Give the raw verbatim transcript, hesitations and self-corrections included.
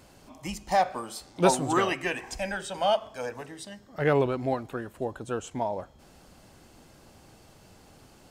These peppers this are really good. It tenders them up. Go ahead, what did you say? I got a little bit more than three or four because they're smaller.